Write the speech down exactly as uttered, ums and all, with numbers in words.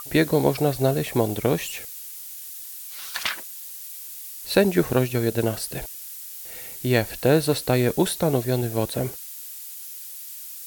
W biegu można znaleźć mądrość. Sędziów, rozdział jedenasty. Jefte zostaje ustanowiony wodzem.